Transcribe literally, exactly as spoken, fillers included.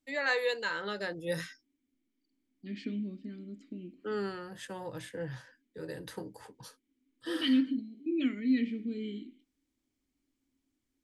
越来越难了，感觉。那生活非常的痛苦。嗯，生活是有点痛苦。我感觉可能育儿也是会